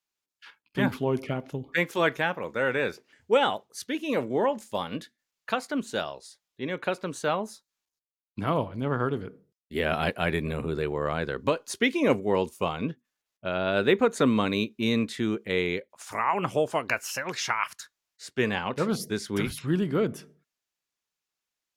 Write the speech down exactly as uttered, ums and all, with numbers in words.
Pink Yeah. Floyd Capital. Pink Floyd Capital. There it is. Well, speaking of World Fund, Custom Cells. Do you know Custom Cells? No, I never heard of it. Yeah, I, I didn't know who they were either. But speaking of World Fund, uh, they put some money into a Fraunhofer Gesellschaft spin out That was this that week. was really good.